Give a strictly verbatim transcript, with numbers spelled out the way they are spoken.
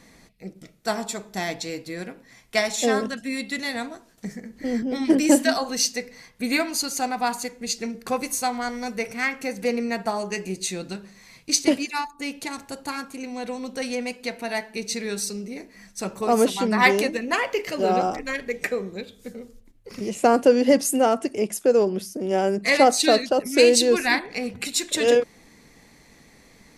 Daha çok tercih ediyorum. Gerçi şu anda Evet. büyüdüler ama Hı hı. biz de alıştık. Biliyor musun, sana bahsetmiştim. Covid zamanına dek herkes benimle dalga geçiyordu. İşte bir hafta iki hafta tatilim var, onu da yemek yaparak geçiriyorsun diye. Sonra Covid Ama zamanında herkes şimdi de nerede kalırım, ya nerede kalır? sen tabii hepsinde artık eksper olmuşsun yani Evet, çat şu çat çat söylüyorsun. mecburen e, küçük çocuk